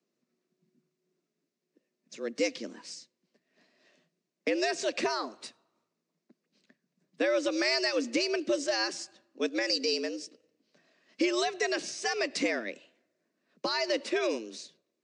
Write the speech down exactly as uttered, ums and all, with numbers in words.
It's ridiculous. In this account, there was a man that was demon-possessed with many demons. He lived in a cemetery by the tombs